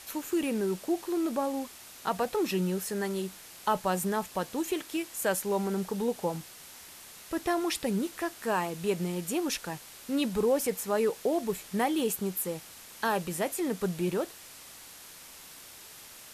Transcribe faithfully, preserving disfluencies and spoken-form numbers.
фуфыренную куклу на балу, а потом женился на ней, опознав по туфельке со сломанным каблуком. Потому что никакая бедная девушка не бросит свою обувь на лестнице, а обязательно подберет